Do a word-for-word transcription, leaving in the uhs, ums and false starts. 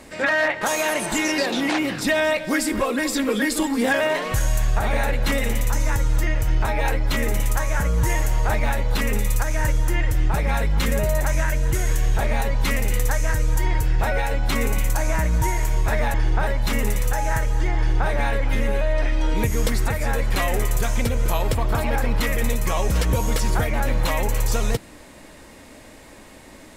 I gotta get it, that linear jack. We see police and release what we had. I gotta get it. I gotta get it. I gotta get it. I gotta get it. I gotta get it. I gotta get it. I gotta get it. I gotta get it. I gotta get it. I gotta get it. I gotta get it. I gotta get it. I gotta get it. I gotta get it. I gotta get it. Nigga, we stick to the code. Ducking the pole. Fuck off, make them give in and go. Yo, bitches ready to roll. So let's